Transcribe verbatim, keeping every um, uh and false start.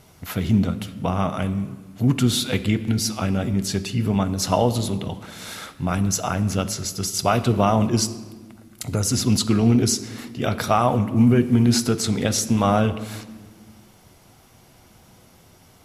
verhindert. War ein gutes Ergebnis einer Initiative meines Hauses und auch meines Einsatzes. Das Zweite war und ist, dass es uns gelungen ist, die Agrar- und Umweltminister zum ersten Mal